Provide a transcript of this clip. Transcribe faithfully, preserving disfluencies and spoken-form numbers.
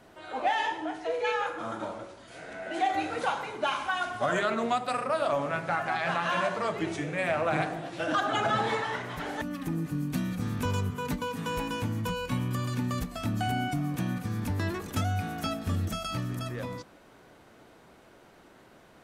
Oke, pastinya. Riyen iku iso tindak laku. Oh iya lunga terus nang K K N nang kene terus bijine elek.